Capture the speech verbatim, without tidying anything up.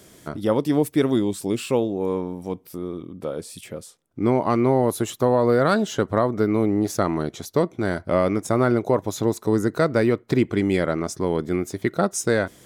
Я вот его впервые услышал вот, да, сейчас. Ну, оно существовало и раньше, правда, ну, не самое частотное. Национальный корпус русского языка дает три примера на слово «денацификация».